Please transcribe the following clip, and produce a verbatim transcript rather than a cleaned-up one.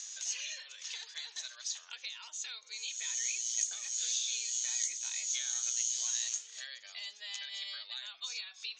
Get cramps at a restaurant. Okay, also, we need batteries, because oh. what if these batteries die? So yeah. There's at least one. There you go. And then, gotta keep her alive. Uh, oh yeah, baby